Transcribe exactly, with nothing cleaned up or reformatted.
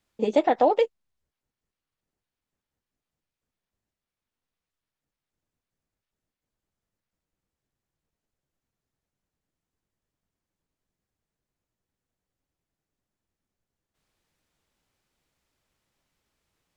thì rất là tốt đấy.